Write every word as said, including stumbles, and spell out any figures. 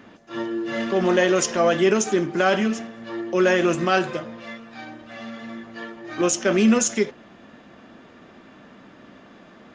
como la de los caballeros templarios o la de los Malta. Los caminos que